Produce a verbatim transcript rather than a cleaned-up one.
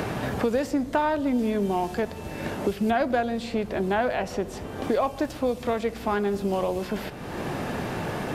For this entirely new market, with no balance sheet and no assets, we opted for a project finance model with a